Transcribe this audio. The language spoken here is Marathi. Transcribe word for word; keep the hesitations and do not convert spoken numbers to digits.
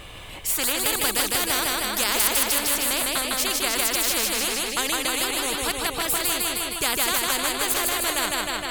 सिलेंडर बदलताना गॅस एजन्सीने आमची गॅसची शेगडी आणि नळी मोफत तपासली, त्याचा आनंद झाला मला.